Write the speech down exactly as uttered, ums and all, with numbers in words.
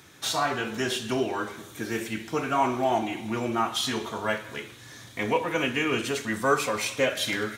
Side of this door, because if you put it on wrong, it will not seal correctly. And what we're going to do is just reverse our steps here.